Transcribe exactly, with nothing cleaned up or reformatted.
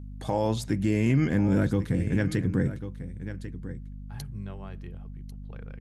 pause the game and pause like, okay, I gotta take a break. Like, okay, I gotta take a break. I have no idea how people play that